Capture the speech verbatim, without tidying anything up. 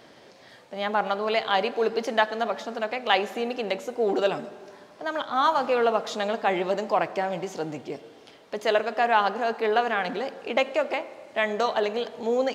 ഞാൻ പറഞ്ഞതുപോലെ അരി പുളിപ്പിച്ചുണ്ടാക്കുന്ന ഭക്ഷണത്തിനൊക്കെ ഗ്ലൈസീമിക് ഇൻഡെക്സ് കൂടുതലാണ്. അപ്പം നമ്മൾ ആ വകയുള്ള ഭക്ഷണങ്ങൾ കഴിവതും കുറയ്ക്കാൻ വേണ്ടി ശ്രദ്ധിക്കുക. ഇപ്പം ചിലർക്കൊക്കെ ഒരു ആഗ്രഹമൊക്കെ ഉള്ളവരാണെങ്കിൽ ഇടയ്ക്കൊക്കെ രണ്ടോ അല്ലെങ്കിൽ മൂന്ന്